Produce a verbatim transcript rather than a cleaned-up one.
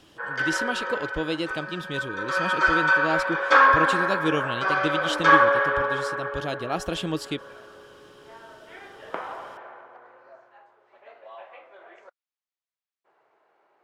Když si máš jako odpovědět, kam tím směřuji, když si máš odpovědět na otázku, proč je to tak vyrovnaný, tak kde vidíš ten důvod? Je to proto, že se tam pořád dělá strašně moc chyb?